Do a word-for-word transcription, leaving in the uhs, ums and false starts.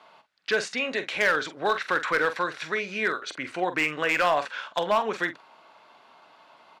Justine DeCaires worked for Twitter for three years before being laid off, along with reports